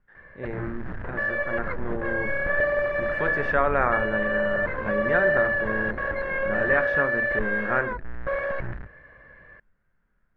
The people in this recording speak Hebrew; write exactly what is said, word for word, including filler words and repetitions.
אז אנחנו נקפוץ ישר לעניין, ואנחנו נעלה עכשיו את רן.